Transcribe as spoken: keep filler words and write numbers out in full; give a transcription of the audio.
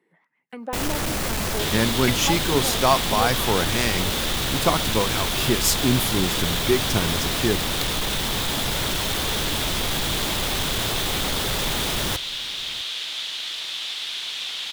And when Chico stopped by for a hang, we talked about how Kiss influenced him big time as a kid.